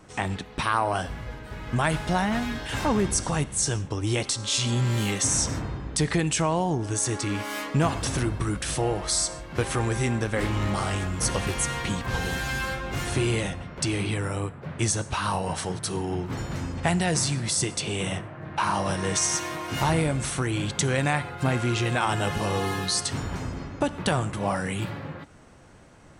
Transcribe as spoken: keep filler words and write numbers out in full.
and power. My plan? Oh, it's quite simple yet genius. To control the city, not through brute force, but from within the very minds of its people. Fear, dear hero, is a powerful tool. And as you sit here, powerless, I am free to enact my vision unopposed. But don't worry.